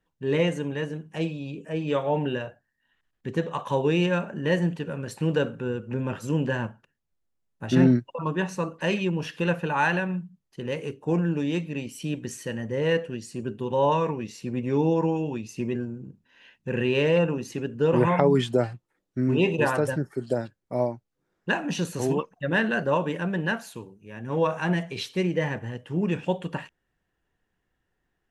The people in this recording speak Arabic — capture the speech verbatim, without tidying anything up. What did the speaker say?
لازم لازم اي اي عملة بتبقى قوية لازم تبقى مسنودة ب- بمخزون ذهب. عشان كده امم لما بيحصل اي مشكلة في العالم تلاقي كله يجري يسيب السندات ويسيب الدولار ويسيب اليورو ويسيب ال- الريال ويسيب الدرهم ويحوش دهب. امم ويجري على يستثمر الذهب. في الدهب، اه. لا مش استثمار هو كمان، لا ده هو بيأمن نفسه. يعني هو انا اشتري ذهب هاتهولي حطه تحت